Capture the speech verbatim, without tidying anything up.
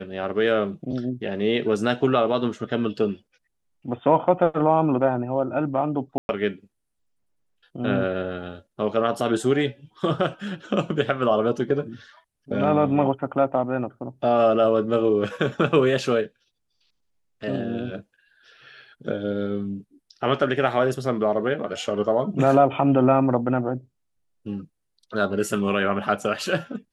يعني عربية مم. يعني ايه وزنها كله على بعضه مش مكمل طن. بس هو خطر اللي هو عامله ده، يعني هو القلب عنده بو... خطر جدا. مم. آه هو كان واحد صاحبي سوري بيحب العربيات وكده. ف... لا لا، دماغه شكلها تعبانة بصراحة. اه لا هو دماغه هو شوية. مم. آه آه عملت قبل كده حوادث مثلا بالعربية بعد الشر طبعا؟ لا لا، الحمد لله يا عم، ربنا يبعد. مم. لا انا لسه من قريب عامل حادثة وحشة.